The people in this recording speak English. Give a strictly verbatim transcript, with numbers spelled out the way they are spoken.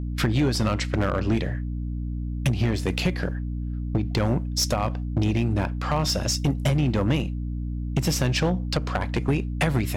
for you as an entrepreneur or leader. And here's the kicker. We don't stop needing that process in any domain. It's essential to practically everything.